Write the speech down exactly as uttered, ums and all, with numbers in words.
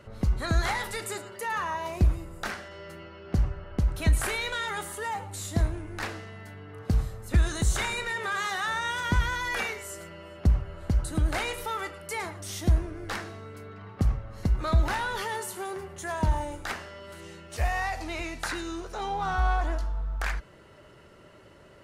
and left it to die. Can't see my reflection through the shame in my eyes. Too late for redemption. My well has run dry. Drag me to the water.